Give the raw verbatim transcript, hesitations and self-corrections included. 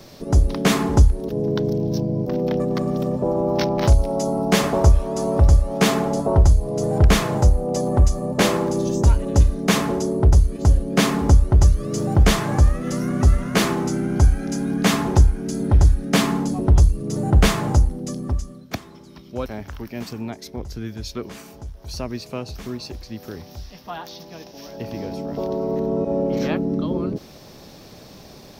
Okay, we're going to the next spot to do this little Savvy's first three sixty-three. If I actually go for it. If he goes for it. Yeah, go on.